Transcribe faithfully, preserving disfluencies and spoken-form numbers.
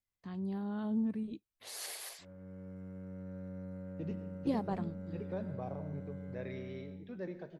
Tanya ngeri. Jadi Ya, bareng. jadi kalian bareng gitu dari itu dari kaki